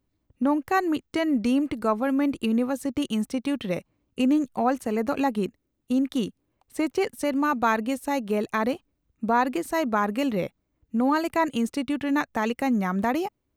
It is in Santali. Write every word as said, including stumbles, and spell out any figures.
ᱱᱚᱝᱠᱟᱱ ᱢᱤᱫᱴᱟᱝ ᱰᱤᱢᱰ ᱜᱚᱣᱚᱨᱢᱮᱱᱴ ᱤᱭᱩᱱᱤᱣᱮᱨᱥᱤᱴᱤ ᱤᱱᱥᱴᱤᱴᱤᱭᱩᱴ ᱨᱮ ᱤᱧᱤᱧ ᱚᱞ ᱥᱮᱞᱮᱫᱚᱜ ᱞᱟᱹᱜᱤᱫ, ᱤᱧ ᱠᱤ ᱥᱮᱪᱮᱫ ᱥᱮᱨᱢᱟ ᱵᱟᱨᱜᱮᱥᱟᱭ ᱜᱮᱞ ᱟᱨᱮ ᱼᱵᱟᱨᱜᱮᱥᱟᱭ ᱵᱟᱨᱜᱮᱞ ᱨᱮ ᱱᱚᱣᱟ ᱞᱮᱠᱟᱱ ᱤᱱᱥᱴᱤᱴᱤᱭᱩᱴ ᱨᱮᱱᱟᱜ ᱛᱟᱞᱤᱠᱟᱧ ᱧᱟᱢ ᱫᱟᱲᱮᱭᱟᱜᱼᱟ ?